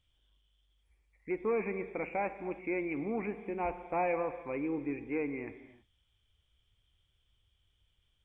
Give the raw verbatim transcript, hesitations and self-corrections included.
Святой же, не страшась мучений, мужественно отстаивал свои убеждения.